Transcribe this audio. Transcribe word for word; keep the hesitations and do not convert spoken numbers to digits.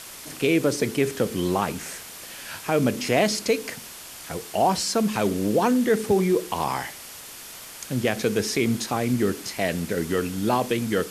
gave us a gift of life. How majestic, how awesome, how wonderful you are. And yet at the same time, you're tender, you're loving, you're